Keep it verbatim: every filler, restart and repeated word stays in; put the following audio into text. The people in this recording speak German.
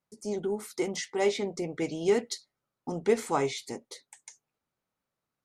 die Luft entsprechend temperiert und befeuchtet.